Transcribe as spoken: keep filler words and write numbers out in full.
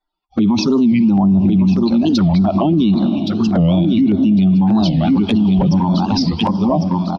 hogy vasadni, hogy vasadni, csak most már annyi, csak most már annyi űröt ingyen van, űröt ingyen van,